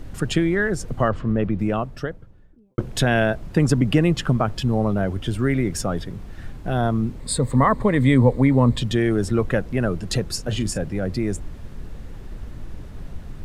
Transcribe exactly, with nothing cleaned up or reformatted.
for two years, apart from maybe the odd trip. But uh, things are beginning to come back to normal now, which is really exciting. Um, so from our point of view, what we want to do is look at, you know, the tips, as you said, the ideas.